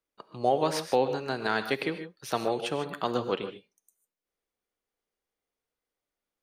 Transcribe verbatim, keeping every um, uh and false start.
Мова сповнена натяків, замовчувань, алегорій.